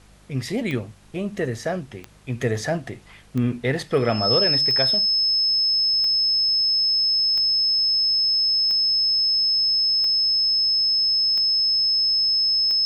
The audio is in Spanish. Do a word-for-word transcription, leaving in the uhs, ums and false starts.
¿En serio? Qué interesante, interesante. Mm, ¿Eres programador en este caso?